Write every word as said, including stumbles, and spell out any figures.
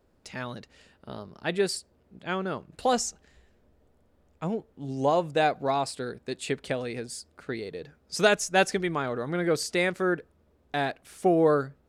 talent. Um, I just, I don't know. Plus, I don't love that roster that Chip Kelly has created. So that's that's going to be my order. I'm going to go Stanford at four,